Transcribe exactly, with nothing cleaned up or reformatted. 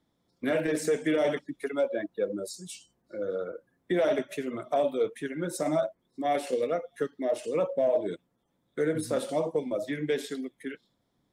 neredeyse bir aylık bir prime denk gelmesi. Ee, bir aylık primi, aldığı primi sana maaş olarak, kök maaş olarak bağlıyor. Böyle bir saçmalık olmaz. yirmi beş yıllık prim,